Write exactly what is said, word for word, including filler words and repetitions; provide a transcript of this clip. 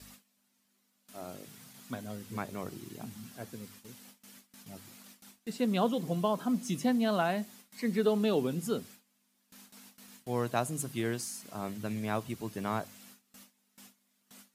呃 minority minority 一样 ethnically。这些苗族同胞，他们几千年来甚至都没有文字。For thousands of years, um, the Miao people did not